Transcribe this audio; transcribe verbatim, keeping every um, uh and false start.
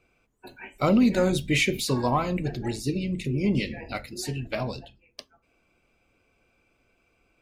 Only those bishops aligned with the Brazilian Communion are considered valid.